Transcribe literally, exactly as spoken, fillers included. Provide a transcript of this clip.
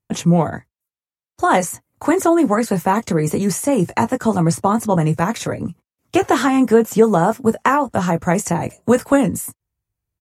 much more. Plus, Quince only works with factories that use safe, ethical, and responsible manufacturing. Get the high-end goods you'll love without the high price tag with Quince.